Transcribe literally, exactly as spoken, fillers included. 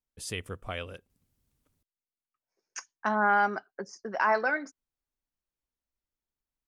Safer Pilot? Um, I learned